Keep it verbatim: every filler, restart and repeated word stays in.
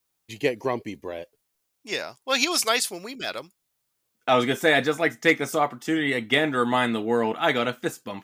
You get grumpy, Brett. Yeah. Well, he was nice when we met him. I was going to say, I'd just like to take this opportunity again to remind the world I got a fist bump